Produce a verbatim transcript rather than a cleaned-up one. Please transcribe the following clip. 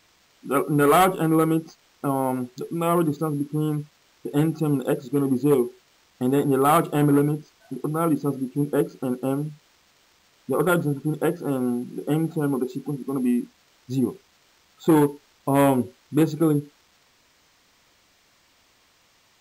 The, in the large n limit, um, the narrow distance between the n term and x is going to be zero. And then in the large m limit, the narrow distance between x and m, the other distance between x and the m term of the sequence is going to be zero. So um, basically,